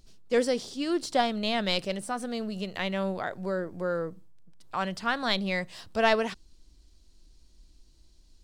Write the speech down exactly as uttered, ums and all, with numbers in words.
there's a huge dynamic, and it's not something we can, I know we're, we're on a timeline here, but I would